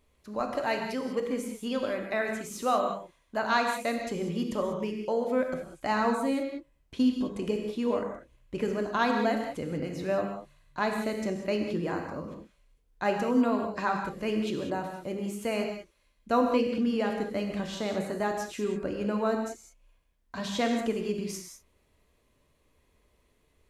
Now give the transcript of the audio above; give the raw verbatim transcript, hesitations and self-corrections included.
What could I do with his healer in Eretz Yisrael that I sent to him? He told me over a thousand people to get cured. Because when I left him in Israel, I said to him, thank you, Yaakov. I don't know how to thank you enough. And he said, don't thank me, you have to thank Hashem. I said, that's true, but you know what? Hashem is going to give you